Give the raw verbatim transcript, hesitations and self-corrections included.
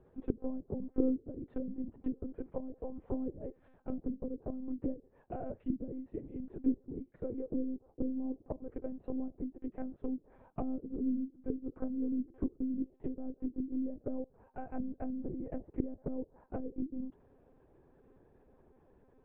to bright on Thursday, turned into different advice on Friday. And I think by the time we get uh, a few days in, into this week, uh, yeah, all, all our public events are likely to be cancelled. Uh, the, the, the Premier League took the initiative, as did the E F L uh, and, and the S P F L uh, in